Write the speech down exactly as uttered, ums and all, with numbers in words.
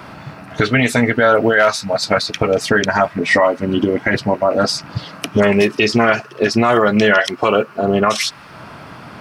Because when you think about it, where else am I supposed to put a three and a half inch drive when you do a case mod like this? I mean, there's no, there's nowhere in there I can put it. I mean, I've